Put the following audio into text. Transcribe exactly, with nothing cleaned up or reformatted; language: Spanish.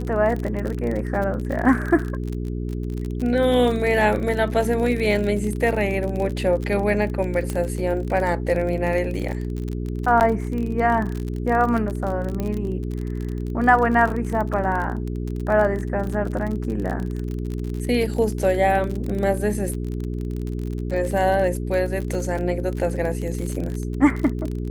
te va a tener que dejar, o sea. No, mira, me la pasé muy bien, me hiciste reír mucho. Qué buena conversación para terminar el día. Ay, sí, ya, ya vámonos a dormir y una buena risa para, para descansar tranquilas. Sí, justo, ya más desestresada después de tus anécdotas graciosísimas.